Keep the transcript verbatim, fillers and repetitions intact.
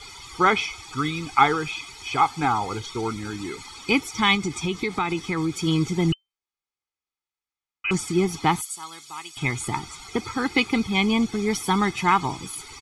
Fresh, green, Irish. Shop now at a store near you. It's time to take your body care routine to the Osea's bestseller body care set, the perfect companion for your summer travels.